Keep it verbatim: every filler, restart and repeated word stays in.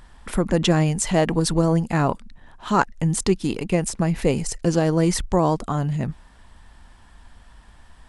from the giant's head was welling out, hot and sticky against my face as I lay sprawled on him.